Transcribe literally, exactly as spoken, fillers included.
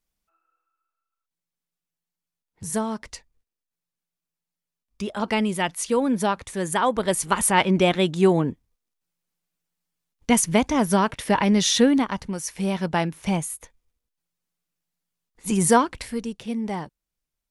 Sorgt. Die Organisation sorgt für sauberes Wasser in der Region. Das Wetter sorgt für eine schöne Atmosphäre beim Fest. Sie sorgt für die Kinder.